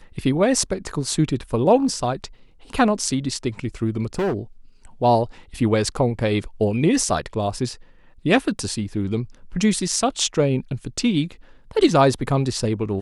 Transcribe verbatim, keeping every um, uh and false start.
If he wears spectacles suited for long sight, he cannot see distinctly through them at all, while if he wears concave or near-sight glasses, the effort to see through them produces such strain and fatigue that his eyes become disabled